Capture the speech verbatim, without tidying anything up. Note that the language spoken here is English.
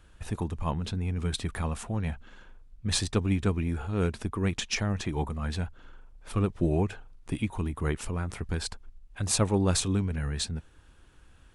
Ethical Department in the University of California, Missus W W heard the great charity organizer, Philip Ward, the equally great philanthropist, and several lesser luminaries in the